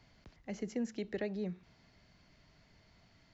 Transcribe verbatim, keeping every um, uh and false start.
осетинские пироги